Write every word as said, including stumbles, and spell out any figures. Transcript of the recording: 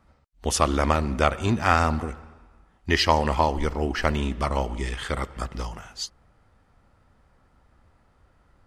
مسلماً در این امر نشانه‌های روشنی برای خردمندان است.